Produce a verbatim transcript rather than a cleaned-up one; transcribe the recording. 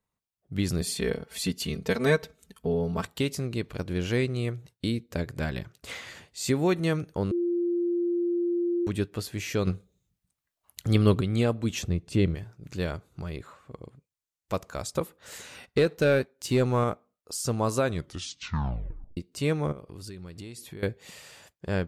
бизнесе в сети интернет, о маркетинге, продвижении и так далее. Сегодня он будет посвящен немного необычной теме для моих подкастов. Это тема самозанятости и тема взаимодействия